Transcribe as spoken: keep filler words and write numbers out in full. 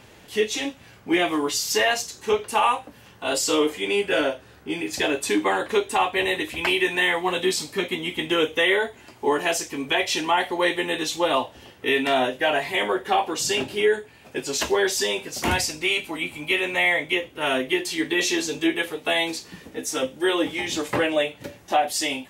kitchen. We have a recessed cooktop, uh, so if you need to, you need, it's got a two burner cooktop in it. If you need in there, want to do some cooking, you can do it there. Or it has a convection microwave in it as well. And uh, got a hammered copper sink here. It's a square sink. It's nice and deep where you can get in there and get uh, get to your dishes and do different things. It's a really user-friendly type sink.